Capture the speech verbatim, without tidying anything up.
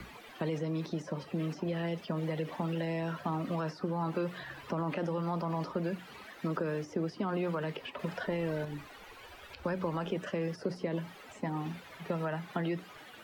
Enfin, les amis qui sortent fumer une cigarette, qui ont envie d'aller prendre l'air. Enfin, on reste souvent un peu dans l'encadrement, dans l'entre-deux. Donc euh, c'est aussi un lieu voilà, que je trouve très... Euh, ouais, pour moi, qui est très social. C'est un, voilà, un lieu